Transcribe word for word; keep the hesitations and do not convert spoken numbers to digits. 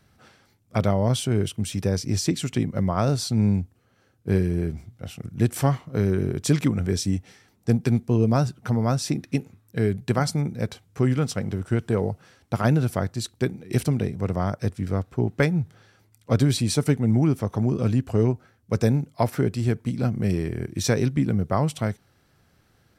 Og der er også, skal man sige, deres E S C-system er meget sådan, øh, altså lidt for øh, tilgivende, vil jeg sige. Den, den bryder meget, kommer meget sent ind. Øh, det var sådan, at på Jyllandsringen, da vi kørte derover, der regnede det faktisk den eftermiddag, hvor det var, at vi var på banen. Og det vil sige, så fik man mulighed for at komme ud og lige prøve, hvordan opfører de her biler, med, især elbiler med bagstræk.